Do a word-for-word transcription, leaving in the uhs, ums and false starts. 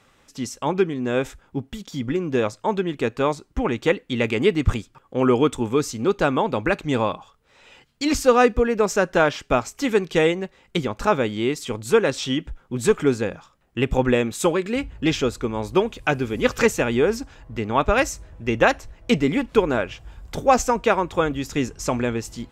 Justice en deux mille neuf ou Peaky Blinders en deux mille quatorze pour lesquels il a gagné des prix. On le retrouve aussi notamment dans Black Mirror. Il sera épaulé dans sa tâche par Stephen Kane, ayant travaillé sur The Last Ship ou The Closer. Les problèmes sont réglés, les choses commencent donc à devenir très sérieuses, des noms apparaissent, des dates et des lieux de tournage. trois cent quarante-trois Industries semblent investies